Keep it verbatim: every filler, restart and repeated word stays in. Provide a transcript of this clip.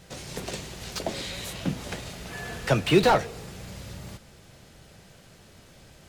Computer.